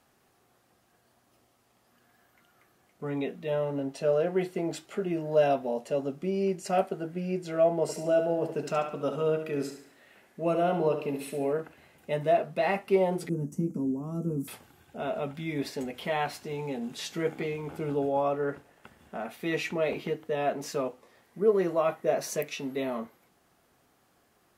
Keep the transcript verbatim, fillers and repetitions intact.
Bring it down until everything's pretty level, till the beads, top of the beads are almost level with the top of the hook is what I'm looking for. And that back end's going to take a lot of uh, abuse in the casting and stripping through the water. Uh, fish might hit that, and so really lock that section down.